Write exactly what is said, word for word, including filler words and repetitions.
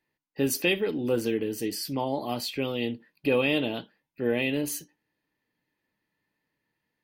His favorite lizard is a small Australian goanna, Varanus